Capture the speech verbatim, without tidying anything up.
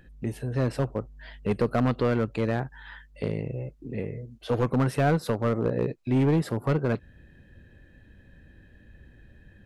licencia de software. Ahí tocamos todo lo que era eh, eh, software comercial, software eh, libre y software gratuito.